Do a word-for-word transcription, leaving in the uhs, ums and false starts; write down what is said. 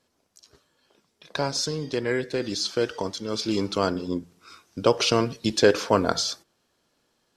The calcine generated is fed continuously into an induction heated furnace.